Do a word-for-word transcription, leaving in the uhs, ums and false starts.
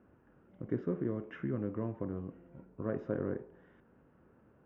Okay, so for your tree on the ground for the right side, right?